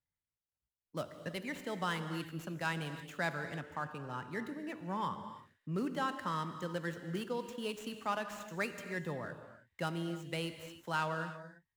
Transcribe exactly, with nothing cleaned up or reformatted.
Look, but if you're still buying weed from some guy named Trevor in a parking lot, you're doing it wrong. Mood dot com delivers legal T H C products straight to your door. Gummies, vapes, flour.